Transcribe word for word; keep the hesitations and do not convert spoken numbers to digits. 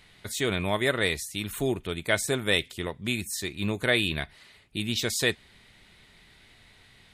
nuovi arresti, il furto di Castelvecchio, blitz in Ucraina, i diciassette